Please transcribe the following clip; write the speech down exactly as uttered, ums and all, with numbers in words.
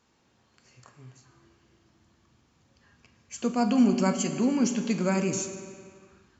что подумают вообще думаю что ты говоришь